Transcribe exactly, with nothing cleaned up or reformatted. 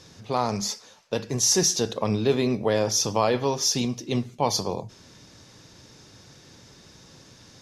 plants that insisted on living where survival seemed impossible.